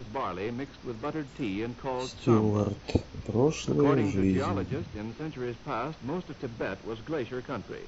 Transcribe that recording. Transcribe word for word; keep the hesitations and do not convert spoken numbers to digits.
barley mixed with buttered tea and called Stewart. According to geologists, in centuries past, most of Tibet was glacier country.